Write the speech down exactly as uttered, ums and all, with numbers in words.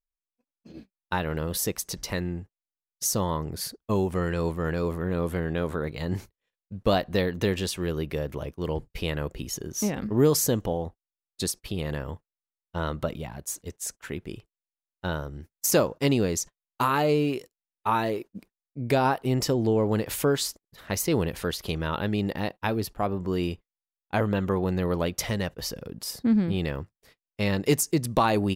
I don't know, six to ten songs over and over and over and over and over again. But they're they're just really good, like little piano pieces. Yeah. Real simple, just piano. Um, but yeah, it's it's creepy. Um, so anyways, I I got into lore when it first, I say when it first came out. I mean, I, I was probably, I remember when there were like ten episodes, mm-hmm. you know, and it's it's bi-weekly.